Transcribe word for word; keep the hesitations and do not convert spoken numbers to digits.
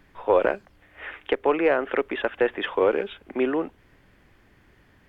χώρα και πολλοί άνθρωποι σε αυτές τις χώρες μιλούν